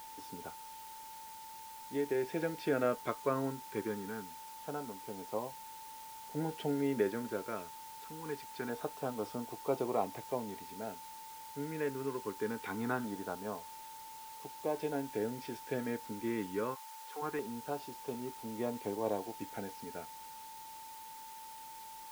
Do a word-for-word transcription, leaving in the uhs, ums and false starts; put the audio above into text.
있습니다. 이에 대해 새정치연합 박광훈 대변인은 현안 논평에서 국무총리 내정자가 청문회 직전에 사퇴한 것은 국가적으로 안타까운 일이지만 국민의 눈으로 볼 때는 당연한 일이라며 국가재난 대응 시스템의 붕괴에 이어 청와대 인사 시스템이 붕괴한 결과라고 비판했습니다.